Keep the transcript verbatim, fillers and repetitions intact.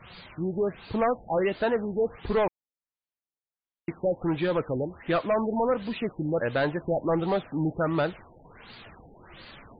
VGS Plus, ayrıca VGS Pro. İlk sunucuya bakalım. Fiyatlandırmalar bu şekilde. E, bence fiyatlandırma mükemmel.